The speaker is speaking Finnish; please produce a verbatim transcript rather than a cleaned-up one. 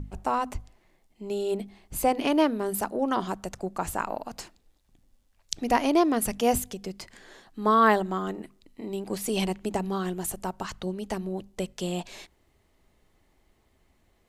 vertaat, niin sen enemmän sä unohdat, että kuka sä oot. Mitä enemmän sä keskityt maailmaan, niin kuin siihen, että mitä maailmassa tapahtuu, mitä muut tekee,